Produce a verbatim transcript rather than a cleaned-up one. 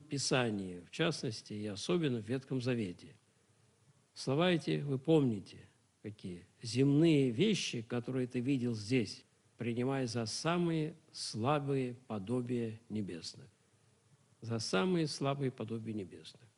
Писании, в частности и особенно в Ветхом Завете. Слова эти вы помните, какие? Земные вещи, которые ты видел здесь, принимай за самые слабые подобия небесных. За самые слабые подобия небесных.